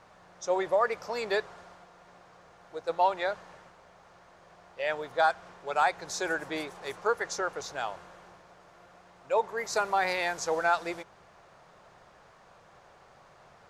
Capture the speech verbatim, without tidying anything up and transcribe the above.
So we've already cleaned it with ammonia, and we've got what I consider to be a perfect surface now. No grease on my hands, so we're not leaving